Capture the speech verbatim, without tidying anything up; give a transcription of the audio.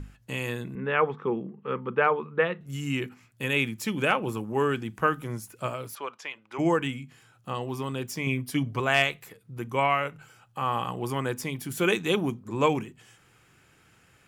And that was cool. Uh, but that was that year in eighty-two, that was a worthy Perkins uh, sort of team. Doherty uh, was on that team too. Black, the guard, uh, was on that team too. So they, they were loaded.